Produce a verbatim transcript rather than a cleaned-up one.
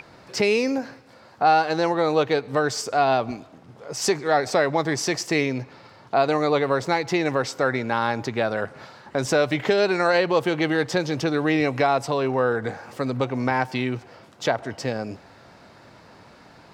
eighteen, uh, and then we're going to look at verse, um, six, sorry, one through sixteen. Uh, then we're going to look at verse nineteen and verse thirty-nine together. And so if you could and are able, if you'll give your attention to the reading of God's holy word from the book of Matthew, chapter ten.